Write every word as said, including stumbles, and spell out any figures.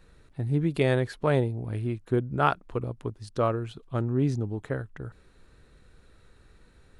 and he began explaining why he could not put up with his daughter's unreasonable character.